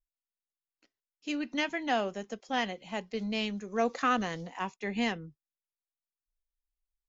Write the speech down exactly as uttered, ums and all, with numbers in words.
He would never know that the planet had been named Rokanan after him.